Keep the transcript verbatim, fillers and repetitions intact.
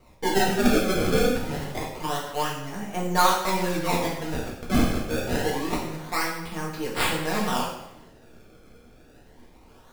California, and not only that, in the fine county of Sonoma,